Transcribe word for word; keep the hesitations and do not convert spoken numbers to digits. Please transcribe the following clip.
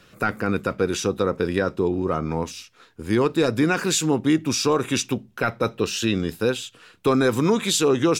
τα έκανε τα περισσότερα παιδιά του ο ουρανός, διότι αντί να χρησιμοποιεί τους όρχες του κατά το σύνηθες, τον ευνούχησε ο γιος